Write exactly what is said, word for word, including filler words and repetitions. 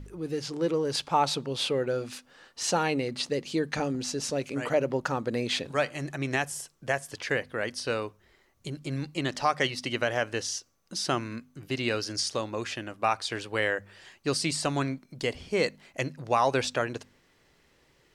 with as little as possible sort of signage, that here comes this like incredible right. combination. Right. And I mean, that's that's the trick, right? So in, in, in a talk I used to give, I'd have this some videos in slow motion of boxers where you'll see someone get hit, and while they're starting to